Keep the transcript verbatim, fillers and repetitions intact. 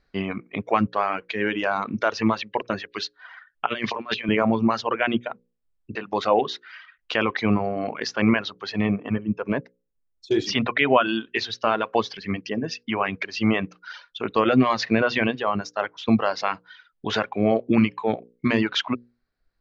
eh, en cuanto a que debería darse más importancia pues a la información, digamos, más orgánica del voz a voz que a lo que uno está inmerso pues en, en el Internet. Sí, sí. Siento que igual eso está a la postre, ¿si me entiendes? Y va en crecimiento. Sobre todo las nuevas generaciones ya van a estar acostumbradas a usar como único medio exclusivo